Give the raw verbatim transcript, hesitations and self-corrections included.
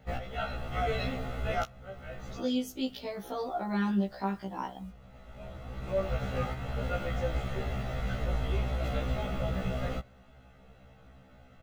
Please be careful around the crocodile.